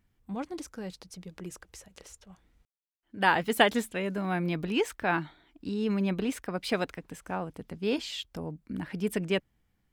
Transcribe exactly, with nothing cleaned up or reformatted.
Можно ли сказать, что тебе близко писательство? Да, писательство, я думаю, мне близко. И мне близко вообще, вот как ты сказала, вот эта вещь, что находиться где-то